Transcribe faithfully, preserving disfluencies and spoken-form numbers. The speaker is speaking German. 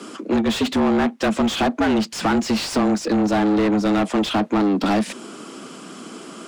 eine Geschichte, wo man merkt, davon schreibt man nicht zwanzig Songs in seinem Leben, sondern davon schreibt man drei,